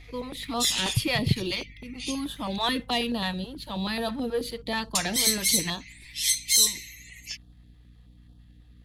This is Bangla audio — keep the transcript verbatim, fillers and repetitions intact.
এরকম শখ আছে আসলে, কিন্তু সময় পাই না আমি, সময়ের অভাবে সেটা করা হয়ে ওঠে না। তো